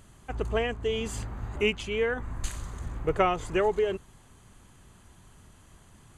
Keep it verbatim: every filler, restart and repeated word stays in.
I have to plant these each year because there will be a